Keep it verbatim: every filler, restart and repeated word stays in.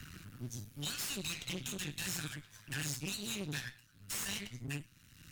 Once you get into the desert, there is no one there. Thank me.